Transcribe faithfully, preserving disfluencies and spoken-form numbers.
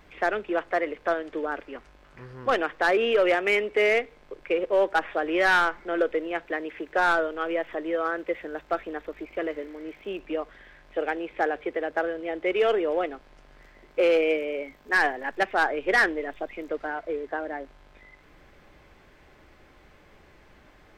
avisaron que iba a estar el Estado en tu barrio. Uh-huh. Bueno, hasta ahí obviamente, que oh casualidad, no lo tenías planificado, no había salido antes en las páginas oficiales del municipio, se organiza a las siete de la tarde un día anterior, digo, bueno, eh, nada, la plaza es grande, la Sargento Cabral.